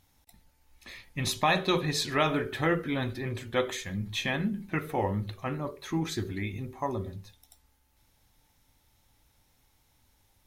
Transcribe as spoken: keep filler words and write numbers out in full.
In spite of his rather turbulent introduction, Chen performed unobtrusively in Parliament.